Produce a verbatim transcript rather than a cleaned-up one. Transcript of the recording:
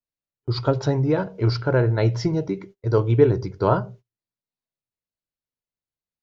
Euskaltzaindia euskararen aitzinetik edo gibeletik doa?